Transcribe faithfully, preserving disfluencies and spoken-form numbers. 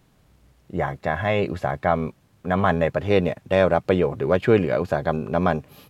อยากจะให้อุตสาหกรรมน้ำมันในประเทศเนี่ยได้รับประโยชน์หรือว่าช่วยเหลืออุตสาหกรรมน้ำมัน